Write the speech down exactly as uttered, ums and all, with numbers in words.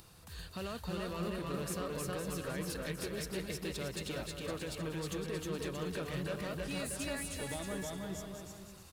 हालात होने वालों की भरोसा और गन्स राइट्स एक्टिविस्ट ने एहतजाज किया। प्रोटेस्ट में मौजूद एक नौजवान का कहना था कि